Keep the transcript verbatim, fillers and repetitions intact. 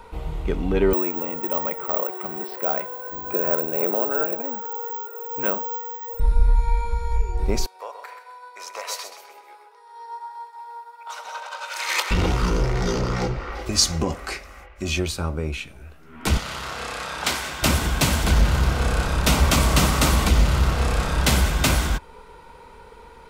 It literally landed on my car, like from the sky. Did it have a name on it or anything? No. This book is destined for you. This book is your salvation.